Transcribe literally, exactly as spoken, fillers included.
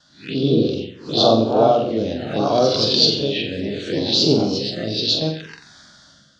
mm. is on the broad given and our participation in the affairs. I've seen this, I suspect.